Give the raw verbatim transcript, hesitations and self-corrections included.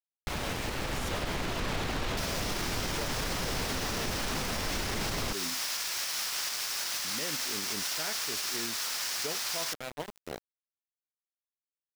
meant in, in practice is don't talk about homeschooling.